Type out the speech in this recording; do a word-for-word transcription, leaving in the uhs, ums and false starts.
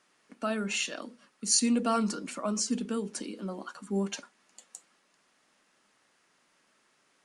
The Irish shell was soon abandoned for unsuitability and a lack of water.